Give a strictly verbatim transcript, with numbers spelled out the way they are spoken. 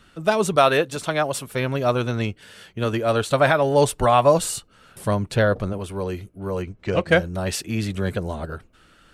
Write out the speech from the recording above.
That was about it. Just hung out with some family other than the, you know, the other stuff. I had a Los Bravos from Terrapin that was really, really good. Okay. And nice, easy drinking lager.